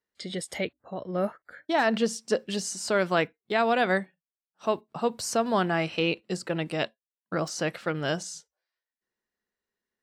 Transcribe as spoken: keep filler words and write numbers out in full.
to just take potluck. Yeah, and just just sort of like, yeah, whatever. Hope hope someone I hate is gonna get real sick from this.